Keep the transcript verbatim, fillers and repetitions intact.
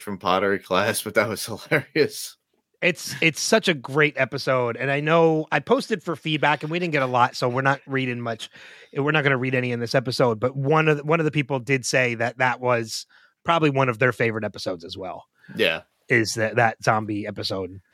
from pottery class, but that was hilarious. It's it's such a great episode, and I know I posted for feedback, and we didn't get a lot, so we're not reading much. We're not going to read any in this episode. But one of the, one of the people did say that that was probably one of their favorite episodes as well. Yeah, is that that zombie episode?